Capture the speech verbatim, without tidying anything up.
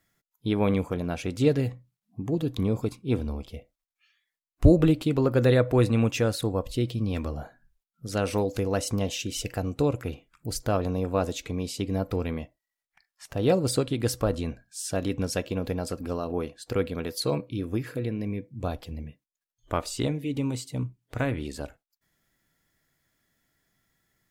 Его нюхали наши деды, будут нюхать и внуки. Публики благодаря позднему часу в аптеке не было. За желтой лоснящейся конторкой, уставленной вазочками и сигнатурами, стоял высокий господин с солидно закинутой назад головой, строгим лицом и выхоленными бакинами. По всем видимостям, провизор.